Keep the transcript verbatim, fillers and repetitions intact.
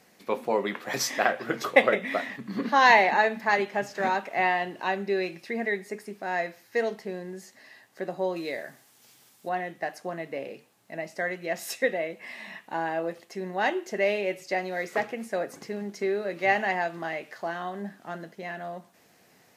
before we press that record button. Hi, I'm Patty Kusterock, and I'm doing three hundred sixty-five fiddle tunes for the whole year. One, that's one a day. And I started yesterday uh, with tune one. Today it's January second, so it's tune two. Again, I have my clown on the piano.